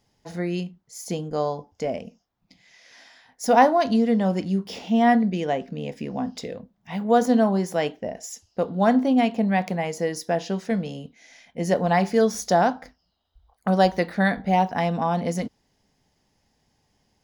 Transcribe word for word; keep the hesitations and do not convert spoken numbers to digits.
every single day. So I want you to know that you can be like me if you want to. I wasn't always like this, but one thing I can recognize that is special for me is that when I feel stuck or like the current path I am on isn't